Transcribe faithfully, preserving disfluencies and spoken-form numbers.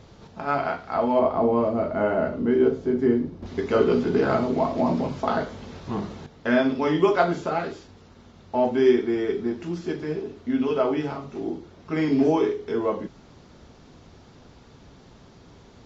Uh, our our uh, major city, the capital city, has one point five. Hmm. And when you look at the size of the, the, the two cities, you know that we have to clean more aerobic.